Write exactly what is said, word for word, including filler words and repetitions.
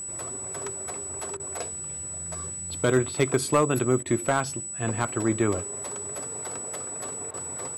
It's better to take this slow than to move too fast and have to redo it.